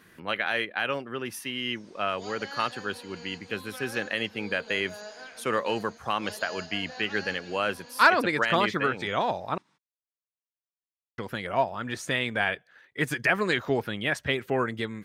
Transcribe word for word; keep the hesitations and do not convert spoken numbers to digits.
Like, I, I don't really see uh, where the controversy would be, because this isn't anything that they've sort of overpromised that would be bigger than it was. It's I don't it's think it's controversy at all. I don't think at all. I'm just saying that it's definitely a cool thing. Yes, pay it forward and give them